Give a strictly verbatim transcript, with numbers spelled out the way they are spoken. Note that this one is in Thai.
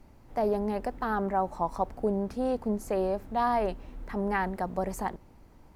แต่ยังไงก็ตามเราขอขอบคุณที่คุณเซฟได้ทำงานกับบริษัท